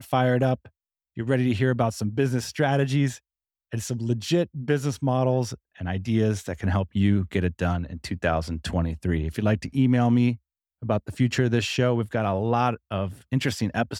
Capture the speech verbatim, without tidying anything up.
fired up, you're ready to hear about some business strategies and some legit business models and ideas that can help you get it done in two thousand twenty-three. If you'd like to email me about the future of this show, we've got a lot of interesting episodes